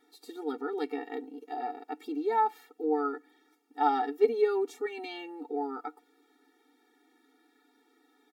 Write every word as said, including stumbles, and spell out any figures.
to deliver, like a, a, a P D F or a video training or a